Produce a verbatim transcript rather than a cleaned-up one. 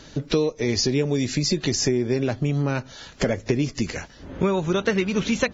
Esto eh, sería muy difícil que se den las mismas características. Nuevos brotes de virus Zika